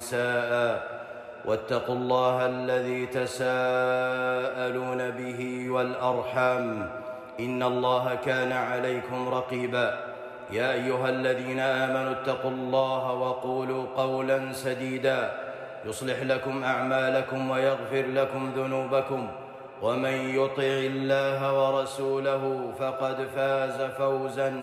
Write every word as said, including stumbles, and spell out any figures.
واتقوا الله الذي تساءلون به والأرحام إن الله كان عليكم رقيبا يا أيها الذين آمنوا اتقوا الله وقولوا قولا سديدا يصلح لكم أعمالكم ويغفر لكم ذنوبكم ومن يطع الله ورسوله فقد فاز فوزا